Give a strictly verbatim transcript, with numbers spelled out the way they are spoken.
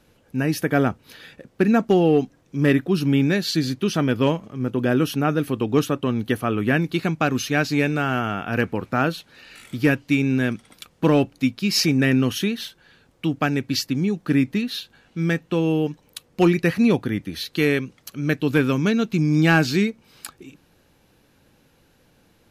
Να είστε καλά. Πριν από μερικούς μήνες συζητούσαμε εδώ με τον καλό συνάδελφο τον Κώστα τον Κεφαλογιάννη και είχαν παρουσιάσει ένα ρεπορτάζ για την προοπτική συνένωσης του Πανεπιστημίου Κρήτης με το Πολυτεχνείο Κρήτης και με το δεδομένο ότι μοιάζει